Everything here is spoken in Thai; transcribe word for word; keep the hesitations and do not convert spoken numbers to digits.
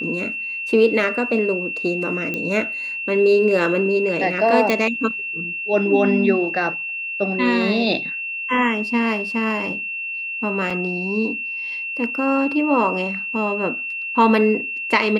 อย่างเงี้ย ชีวิตน้าก็เป็น routine ประมาณอย่างเงี้ย มันมีเหงื่อ มันมีเหนื่อย แต่น้าก็ก็จะได้ทำ อืวน ๆ อยู่ม กับตรงใช่ นี้ ใช่ ใช่ ใช่ ประมาณนี้ แต่ก็ที่บอกไง พอแบบ พอมัน ใจมัน